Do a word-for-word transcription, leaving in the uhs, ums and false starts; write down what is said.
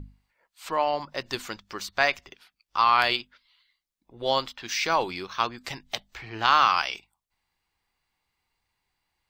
from a different perspective. I want to show you how you can apply